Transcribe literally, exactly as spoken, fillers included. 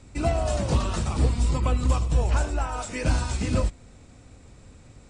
Hilo, ahong kabalwak ko, hala, bira, hilo.